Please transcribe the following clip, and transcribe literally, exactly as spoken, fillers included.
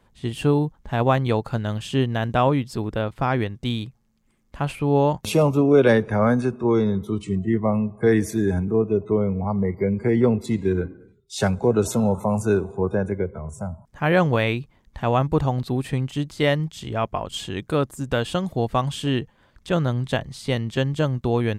指出台湾有可能是南岛语族的发源地。他说，希望是未来台湾是多元的族群地方，可以是很多的多元文化，每个人可以用自己的想过的生活方式活在这个岛上。他认为台湾不同族群之间只要保持各自的生活方式，就能展现真正多元